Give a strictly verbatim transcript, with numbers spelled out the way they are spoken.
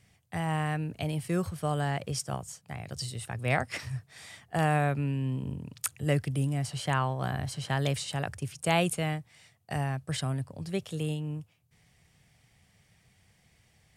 Um, en in veel gevallen is dat, nou ja, dat is dus vaak werk. um, leuke dingen, sociaal, uh, sociaal leven, sociale activiteiten, uh, persoonlijke ontwikkeling.